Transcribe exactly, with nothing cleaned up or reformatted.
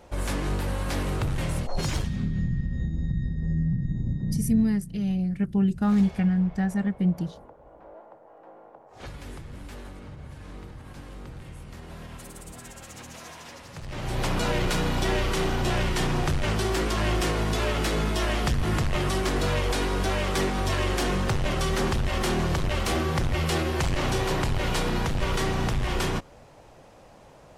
Muchísimas, eh, República Dominicana, no te vas a arrepentir.